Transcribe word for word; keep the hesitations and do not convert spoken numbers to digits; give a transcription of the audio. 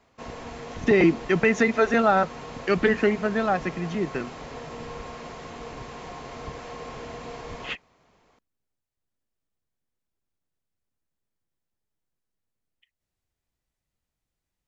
Sei, eu pensei em fazer lá. Eu pensei em fazer lá, você acredita?